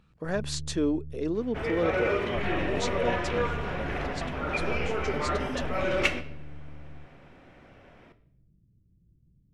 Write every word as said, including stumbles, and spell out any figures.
Perhaps, too, a little political economy was at that time practiced as Washington still today.